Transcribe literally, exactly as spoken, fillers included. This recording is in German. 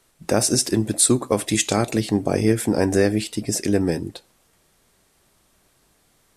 Das ist in Bezug auf die staatlichen Beihilfen ein sehr wichtiges Element.